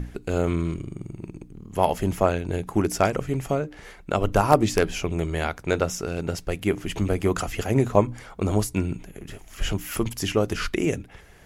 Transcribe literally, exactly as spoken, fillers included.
Ähm, war auf jeden Fall eine coole Zeit auf jeden Fall. Aber da habe ich selbst schon gemerkt, ne, dass, äh, dass bei Ge- ich bin bei Geografie reingekommen und da mussten schon fünfzig Leute stehen.